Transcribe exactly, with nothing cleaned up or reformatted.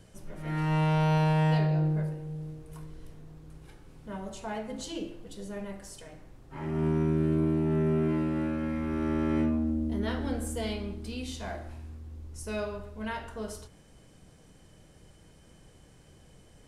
There we go, perfect. Now we'll try the G, which is our next string. And that one's saying D sharp. So we're not close to